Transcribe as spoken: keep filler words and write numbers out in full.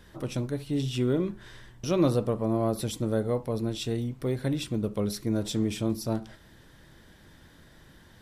W pociągach jeździłem. Żona zaproponowała coś nowego, poznać się i pojechaliśmy do Polski na trzy miesiące.